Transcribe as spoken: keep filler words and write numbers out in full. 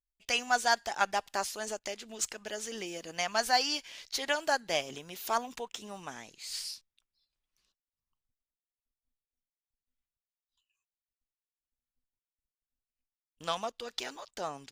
Tem umas ata- adaptações até de música brasileira, né? Mas aí, tirando a Adele, me fala um pouquinho mais. Não, mas tô aqui anotando.